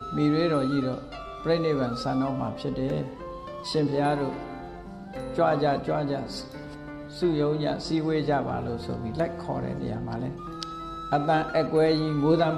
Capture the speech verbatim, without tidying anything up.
မိရွေးတော်ကြီးတော့ပြိဋိဘံစံတော်မှာဖြစ်တယ်ရှင်ဘုရားတို့ကြွကြကြွကြစုယုံကြစည်းဝေးကြပါလို့ဆိုပြီးလက်ခေါ်တဲ့နေရာမှာလဲအတန်အကွဲကြီးငိုးသံ